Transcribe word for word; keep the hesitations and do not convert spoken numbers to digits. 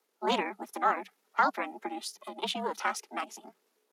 Later, with Denard, Halpern produced an issue of Task magazine.